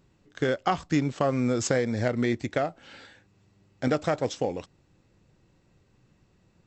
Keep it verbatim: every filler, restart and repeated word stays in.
achttien van zijn Hermetica. En dat gaat als volgt.